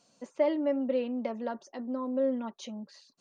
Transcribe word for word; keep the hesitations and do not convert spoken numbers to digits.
The cell membrane develops abnormal notchings.